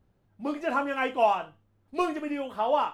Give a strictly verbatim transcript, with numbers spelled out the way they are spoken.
มึงจะทำยังไงก่อนมึงจะไปดีลกับเขาอ่ะ